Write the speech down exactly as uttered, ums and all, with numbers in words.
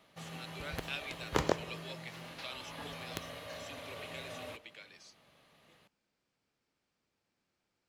Su natural hábitat son los bosques montanos húmedos subtropicales o tropicales.